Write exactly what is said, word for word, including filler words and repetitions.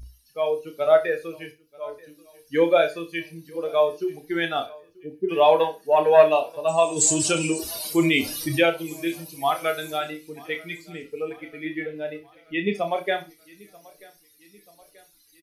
కావచ్చు, karate association కావచ్చు, yoga association నుంచి కూడా కావచ్చు, ముఖ్యమైన వ్యక్తులు రావడం, వాళ్ళ వాళ్ళ సలహాలు సూచనలు, కొన్ని విద్యార్థులను ఉద్దేశించి మాట్లాడడం కానీ, కొన్ని టెక్నిక్స్ ని పిల్లలకి తెలియజేయడం కానీ, ఎన్ని సమ్మర్ క్యాంప్ ఎన్ని సమ్మర్ క్యాంప్ ఎన్ని సమ్మర్ క్యాంప్